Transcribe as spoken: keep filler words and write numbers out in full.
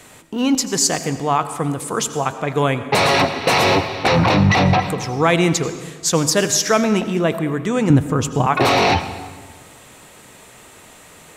into the second block from the first block by going, it goes right into it. So instead of strumming the E like we were doing in the first block,